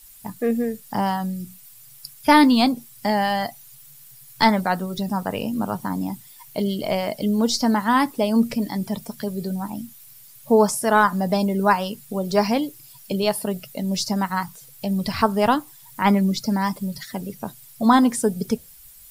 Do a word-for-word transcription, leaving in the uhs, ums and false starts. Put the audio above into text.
ثانيا آه أنا بعد وجهة نظري مرة ثانية المجتمعات لا يمكن أن ترتقي بدون وعي. هو الصراع ما بين الوعي والجهل اللي يفرق المجتمعات المتحضرة عن المجتمعات المتخلفة. وما نقصد بتك